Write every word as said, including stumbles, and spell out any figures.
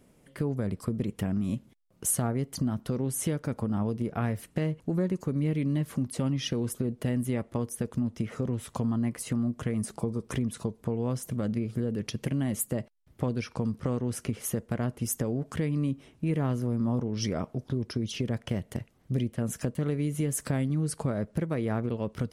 u Velikoj Britaniji. Savjet NATO-Rusija, kako navodi A F P, u velikoj mjeri ne funkcioniše uslijed tenzija podstaknutih ruskom aneksijom ukrajinskog Krimskog poluostrva dvije hiljade četrnaeste, podrškom proruskih separatista u Ukrajini i razvojem oružja, uključujući rakete. Britanska televizija Sky News, koja je prva javila o